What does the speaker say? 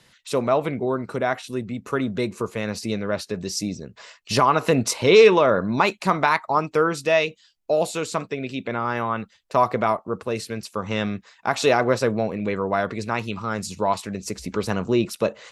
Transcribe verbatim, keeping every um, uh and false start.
So Melvin Gordon could actually be pretty big for fantasy in the rest of the season. Jonathan Taylor might come back on Thursday. Also something to keep an eye on. Talk about replacements for him. Actually, I guess I won't in waiver wire because Nyheim Hines is rostered in sixty percent of leagues, but